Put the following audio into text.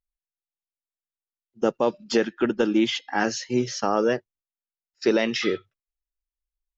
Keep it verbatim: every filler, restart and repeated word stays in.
The pup jerked the leash as he saw the feline shape.